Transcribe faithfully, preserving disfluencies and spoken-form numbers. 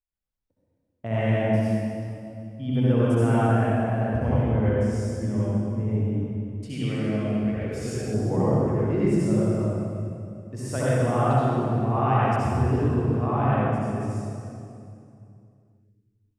And even though it's not at a point where it's, you know, maybe teetering on the brink of civil war, there is a, this psychological divide, this political divide, this